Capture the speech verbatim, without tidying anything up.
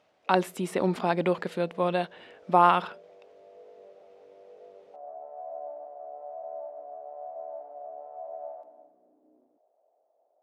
als diese Umfrage durchgeführt wurde, war